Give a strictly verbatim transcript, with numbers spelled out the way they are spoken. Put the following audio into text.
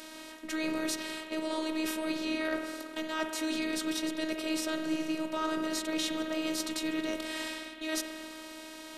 Dreamers, it will only be for a year and not two years, which has been the case under the Obama administration when they instituted it. U S